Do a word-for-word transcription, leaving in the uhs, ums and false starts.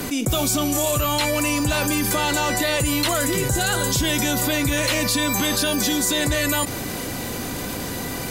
Throw some water on him, let me find out that he working. Trigger finger itching, bitch, I'm juicing and I'm